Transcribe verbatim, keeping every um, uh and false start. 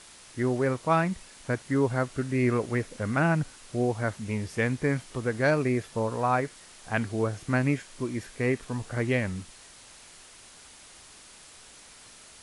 you will find that you have to deal with a man who has been sentenced to the galleys for life and who has managed to escape from Cayenne.